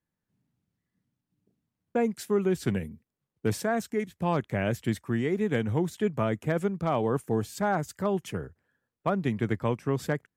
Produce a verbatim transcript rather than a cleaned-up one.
Thanks for listening. The SaaScapes podcast is created and hosted by Kevin Power for SaaS Culture. Funding to the cultural sector